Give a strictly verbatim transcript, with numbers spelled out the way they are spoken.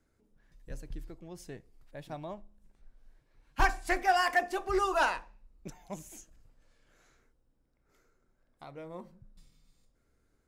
E essa aqui fica com você. Fecha a mão. Nossa. Abre a mão.